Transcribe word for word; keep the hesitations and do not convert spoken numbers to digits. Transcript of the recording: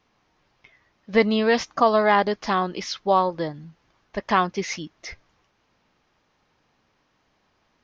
The nearest Colorado town is Walden, the county seat.